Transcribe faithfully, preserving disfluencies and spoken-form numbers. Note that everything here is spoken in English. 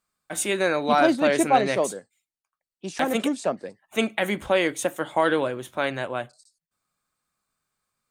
I see it in a lot of players in the Knicks. Shoulder. He's trying think, to prove something. I think every player except for Hardaway was playing that way.